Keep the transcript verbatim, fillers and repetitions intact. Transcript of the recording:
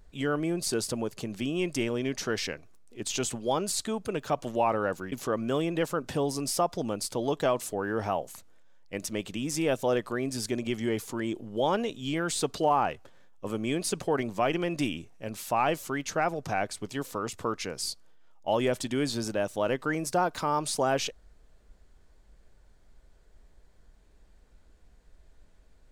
your immune system with convenient daily nutrition. It's just one scoop in a cup of water every day for a million different pills and supplements to look out for your health. And to make it easy, Athletic Greens is going to give you a free one-year supply of immune-supporting vitamin D and five free travel packs with your first purchase. All you have to do is visit athleticgreens.com slash